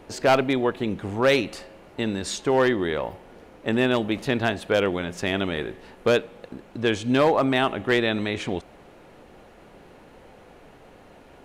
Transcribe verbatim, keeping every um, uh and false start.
It's got to be working great in this story reel, and then it'll be ten times better when it's animated. But there's no amount of great animation will